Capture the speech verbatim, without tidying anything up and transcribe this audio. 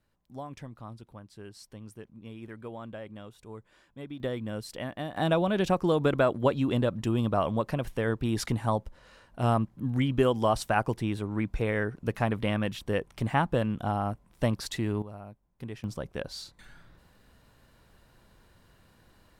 long-term consequences, things that may either go undiagnosed or may be diagnosed. And, and I wanted to talk a little bit about what you end up doing about and what kind of therapies can help um, rebuild lost faculties or repair the kind of damage that can happen uh, thanks to uh, conditions like this.